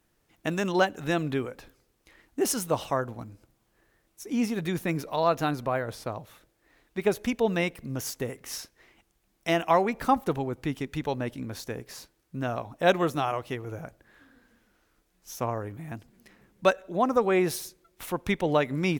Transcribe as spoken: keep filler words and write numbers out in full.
and then let them do it. This is the hard one. It's easy to do things a lot of times by ourselves because people make mistakes. And are we comfortable with people making mistakes? No. Edward's not okay with that. Sorry, man. But one of the ways for people like me